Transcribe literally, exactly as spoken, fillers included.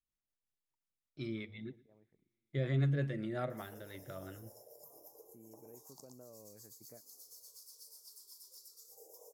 Y, Yo me bien- sentía muy feliz. y es bien entretenido armándolo y todo, ¿no? Sí, pero ahí fue cuando esa chica